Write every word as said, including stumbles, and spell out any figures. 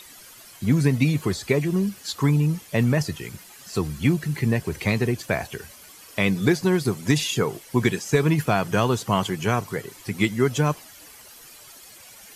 Use Indeed for scheduling, screening, and messaging so you can connect with candidates faster. And listeners of this show will get a seventy-five dollars sponsored job credit to get your job.